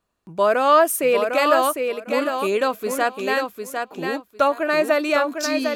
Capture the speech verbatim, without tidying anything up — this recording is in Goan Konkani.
बरो सेल केलो म्हूण हेड ऑफिसांतल्यान खूब तोखणाय जाली आमची.